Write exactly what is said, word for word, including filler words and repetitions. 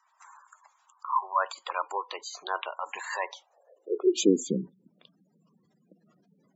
Хватит работать, надо отдыхать. Отключился.